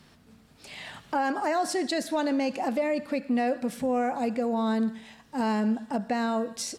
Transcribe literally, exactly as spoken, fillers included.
Um, I also just want to make a very quick note before I go on um, about